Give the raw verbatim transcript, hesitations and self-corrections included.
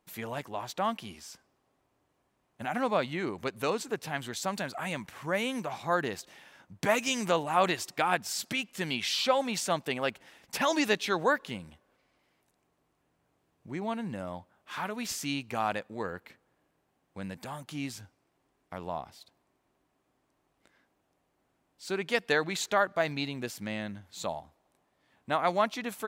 feel like lost donkeys. And I don't know about you, but those are the times where sometimes I am praying the hardest, begging the loudest, God, speak to me, show me something, like tell me that you're working. We want to know, how do we see God at work when the donkeys are lost? So to get there, we start by meeting this man, Saul. Now, I want you to